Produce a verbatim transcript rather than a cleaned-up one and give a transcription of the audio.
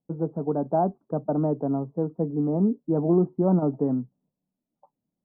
de seguretat que permeten el seu seguiment i evolució en el temps.